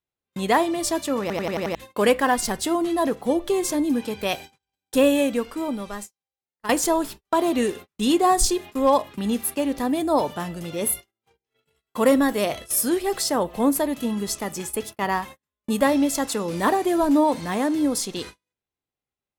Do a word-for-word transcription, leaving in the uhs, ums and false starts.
に代目社長やこれから社長になる後継者に向けて経営力を伸ばし、会社を引っ張れるリーダーシップを身につけるための番組です。これまで数百社をコンサルティングした実績からに代目社長ならではの悩みを知り、